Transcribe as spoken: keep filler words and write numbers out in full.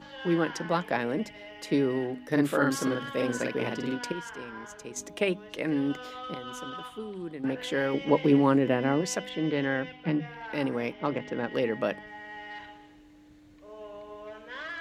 We went to Block Island to confirm some of the things, like we had to do tastings, taste the cake and and some of the food and make sure what we wanted at our reception dinner. And anyway, I'll get to that later, but